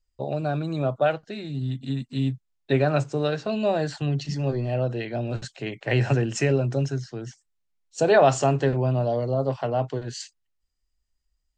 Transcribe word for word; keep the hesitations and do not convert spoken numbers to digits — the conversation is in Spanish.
una mínima parte y, y, y te ganas todo eso, no es muchísimo dinero, digamos, que caído del cielo, entonces pues sería bastante bueno, la verdad, ojalá pues